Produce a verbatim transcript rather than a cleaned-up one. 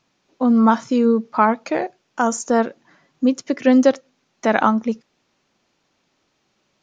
und Matthew Parker als der Mitbegründer der Anglikaner.